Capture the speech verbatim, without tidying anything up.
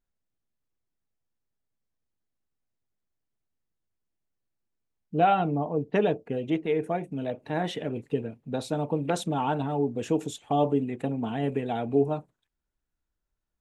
لا، ما قلت لك جي تي اي خمسة ما لعبتهاش قبل كده، بس انا كنت بسمع عنها وبشوف اصحابي اللي كانوا معايا بيلعبوها.